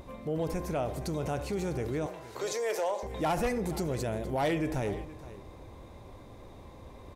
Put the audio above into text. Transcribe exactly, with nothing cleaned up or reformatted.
모모 테트라 붙은 거 다 키우셔도 되고요. 그 중에서 야생 붙은 거 있잖아요. 와일드 타입.